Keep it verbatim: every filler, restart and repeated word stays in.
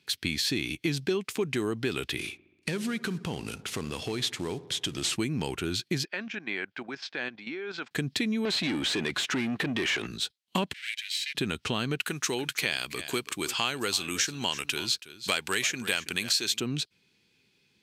X P C is built for durability. Every component, from the hoist ropes to the swing motors, is engineered to withstand years of continuous use in extreme conditions. Operators sit in a climate-controlled cab equipped with high-resolution monitors, vibration-dampening systems,